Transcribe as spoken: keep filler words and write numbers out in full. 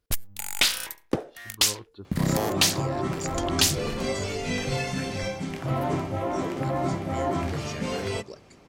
She brought the fire.